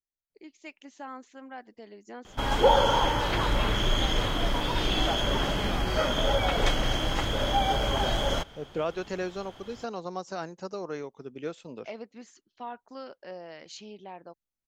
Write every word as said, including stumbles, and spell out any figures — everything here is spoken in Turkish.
Yüksek lisansım radyo, televizyon, sinema. Evet, radyo, televizyon okuduysan o zaman sen Anita da orayı okudu biliyorsundur. Evet, biz farklı e, şehirlerde okuduk.